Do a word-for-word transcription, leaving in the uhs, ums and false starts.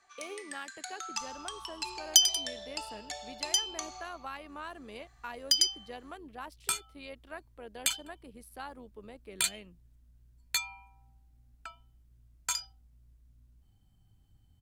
एहि नाटकक जर्मन संस्करणक निर्देशन विजया मेहता वाइमारमे आयोजित जर्मन राष्ट्रीय थिएटरक प्रदर्शनक हिस्सा रूपमे कयलनि।